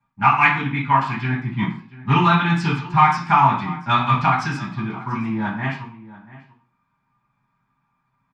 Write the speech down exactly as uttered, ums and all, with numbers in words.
Not likely to be carcinogenic to humans. Little evidence of toxicology, uh, of toxicity to the, from the uh, National